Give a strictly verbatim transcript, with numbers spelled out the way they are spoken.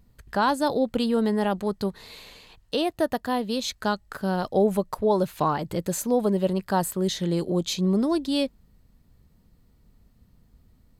отказа о приеме на работу. Это такая вещь, как overqualified. Это слово наверняка слышали очень многие.